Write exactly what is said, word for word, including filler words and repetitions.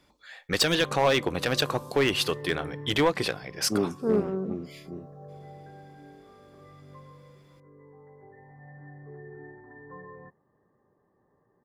めちゃめちゃ可愛い子、めちゃめちゃかっこいい人っていうのはいるわけじゃないですか。うんうんうんうん、